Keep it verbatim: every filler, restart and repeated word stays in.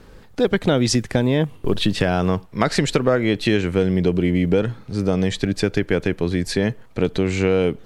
To je pekná vizitka, nie? Určite áno. Maxim Štrbák je tiež veľmi dobrý výber z danej štyridsiatej piatej pozície, pretože